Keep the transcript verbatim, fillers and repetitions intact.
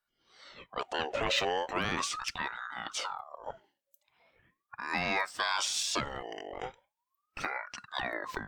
with the impression Grace was getting at her. Your vessel got over.